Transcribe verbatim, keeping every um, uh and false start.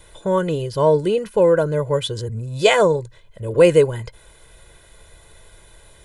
Pawnees all leaned forward on their horses and yelled, and away they went.